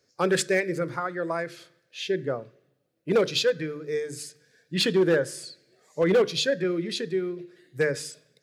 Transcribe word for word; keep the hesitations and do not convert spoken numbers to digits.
understandings of how your life should go. You know what you should do is, you should do this. Or you know what you should do? You should do this.